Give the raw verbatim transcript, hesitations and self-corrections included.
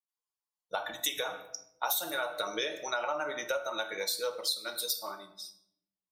La crítica ha assenyalat també una gran habilitat en la creació de personatges femenins.